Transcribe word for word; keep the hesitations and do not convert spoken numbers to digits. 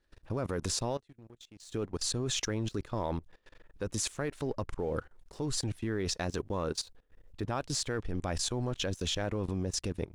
However, the solitude in which he stood was so strangely calm that this frightful uproar, close and furious as it was, did not disturb him by so much as the shadow of a misgiving.